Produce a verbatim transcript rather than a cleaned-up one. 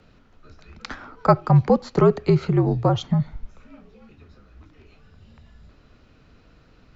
как компот строит эйфелеву башню